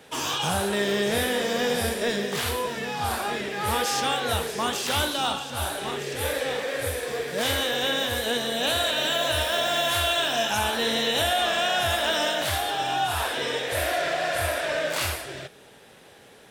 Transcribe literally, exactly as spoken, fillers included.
Maşallah, maşallah.